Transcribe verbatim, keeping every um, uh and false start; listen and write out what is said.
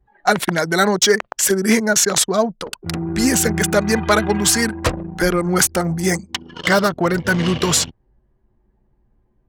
Al final de la noche, se dirigen hacia su auto. Piensan que están bien para conducir, pero no están bien. Cada cuarenta minutos